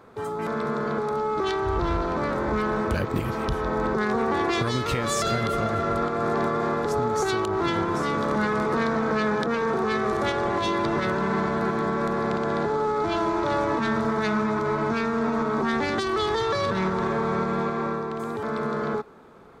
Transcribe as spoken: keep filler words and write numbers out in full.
Bleib negativ. Roman Cares, keine Frage. Das nächste.